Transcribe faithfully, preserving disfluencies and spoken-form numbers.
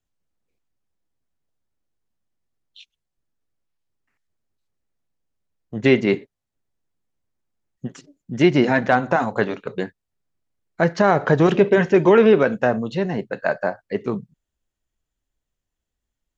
जी जी। जी जी, हाँ जानता हूँ खजूर का पेड़। अच्छा, खजूर के पेड़ से गुड़ भी बनता है, मुझे नहीं पता था ये तो।